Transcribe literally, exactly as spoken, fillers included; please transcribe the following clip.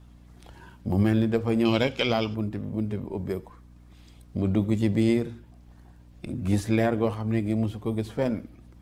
mu mel ni dafa ñëw rek laal bunt bi bunt bi ubbeeku mu dugg ci biir gis leer goo xam ne gi musu ko gis fenn